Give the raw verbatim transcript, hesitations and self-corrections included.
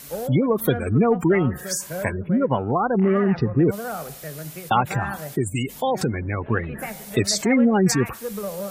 You look for the no-brainers, and if you have a lot of mailing to do, dot com is the ultimate no-brainer. It streamlines your